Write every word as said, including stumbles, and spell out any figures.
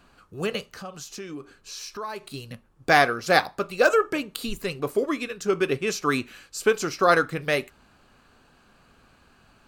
when it comes to striking batters out. But the other big key thing, before we get into a bit of history, Spencer Strider can make